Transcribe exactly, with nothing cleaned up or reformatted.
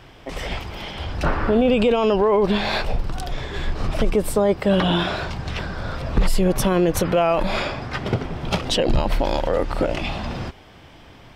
We need to get on the road. I think it's like, uh, let me see what time it's about. Check my phone real quick.